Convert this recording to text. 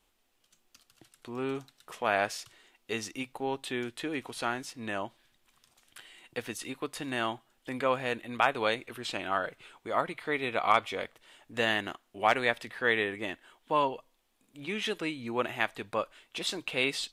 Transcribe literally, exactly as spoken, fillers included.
blue class is equal to two equal signs, nil. If it's equal to nil, then go ahead, and by the way, if you're saying, alright, we already created an object, then why do we have to create it again? Well, usually you wouldn't have to, but just in case